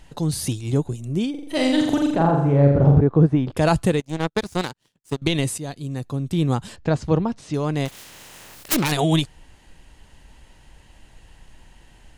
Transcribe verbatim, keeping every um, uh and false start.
Consiglio quindi, e in alcuni casi è proprio così. Il carattere di una persona, sebbene sia in continua trasformazione, rimane unico.